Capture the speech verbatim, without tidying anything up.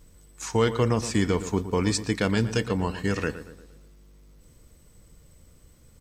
Fue conocido futbolísticamente como Aguirre.